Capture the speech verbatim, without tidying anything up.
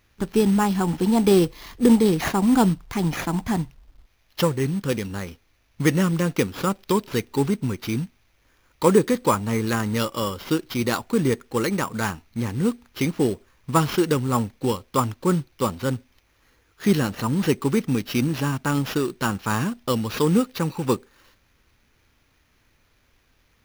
Tập viên Mai Hồng với nhan đề đừng để sóng ngầm thành sóng thần. Cho đến thời điểm này, Việt Nam đang kiểm soát tốt dịch covid mười chín. Có được kết quả này là nhờ ở sự chỉ đạo quyết liệt của lãnh đạo Đảng, Nhà nước, Chính phủ và sự đồng lòng của toàn quân, toàn dân. Khi làn sóng dịch covid mười chín gia tăng sự tàn phá ở một số nước trong khu vực,